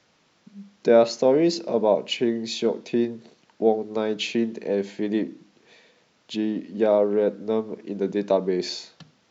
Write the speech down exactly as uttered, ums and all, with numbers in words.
there are stories about Chng Seok Tin Wong Nai Chin and Philip Jeyaretnam in the database